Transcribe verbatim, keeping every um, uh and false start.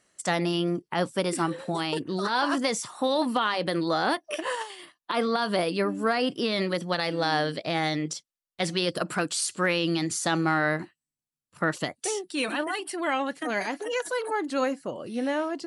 stunning. Outfit is on point. Love this whole vibe and look. I love it. You're right in with what I love. And as we approach spring and summer, perfect. Thank you. I like to wear all the color. I think it's like more joyful, you know? It just